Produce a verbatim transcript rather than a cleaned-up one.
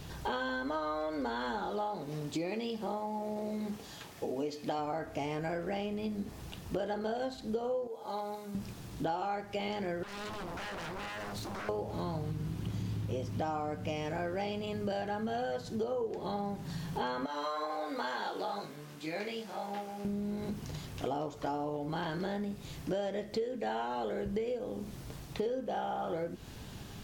I'm on my long journey home. Oh, it's dark and a raining, but I must go on. Dark and a raining, but I must go on. It's dark and a raining, but I must go on. I'm on my long journey home. I lost all my money, but a two dollar bill, two dollar